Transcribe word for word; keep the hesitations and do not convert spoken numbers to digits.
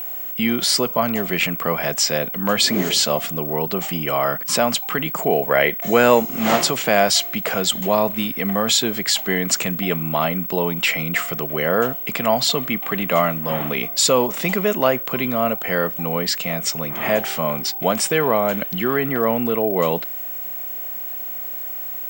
You slip on your Vision Pro headset, immersing yourself in the world of V R. Sounds pretty cool, right? Well, not so fast, because while the immersive experience can be a mind-blowing change for the wearer, it can also be pretty darn lonely. So think of it like putting on a pair of noise-canceling headphones. Once they're on, you're in your own little world,